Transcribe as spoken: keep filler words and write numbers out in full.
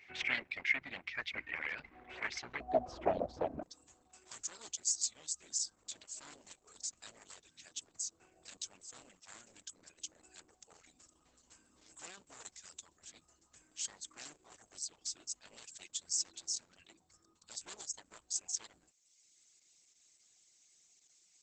Stream contributing catchment area for a selected stream segment. Hydrologists use this to define networks and related catchments and to inform environmental management and reporting. Groundwater cartography shows groundwater resources and their features such as salinity, as well as the rocks and sediment.